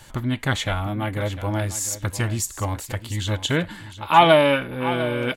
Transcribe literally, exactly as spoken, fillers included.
pewnie Kasia nagrać, bo ona jest specjalistką od takich rzeczy, ale